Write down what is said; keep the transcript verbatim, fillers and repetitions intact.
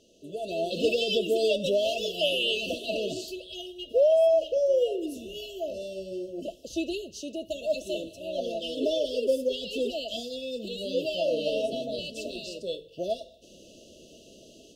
You know, I think it's a brilliant drama. She only posted it. She did. She did that. I said, Taylor. No, I've been watching all of it. What?